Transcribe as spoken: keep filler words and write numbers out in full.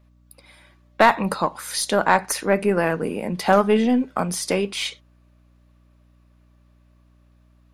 Batinkoff still acts regularly in television, on stage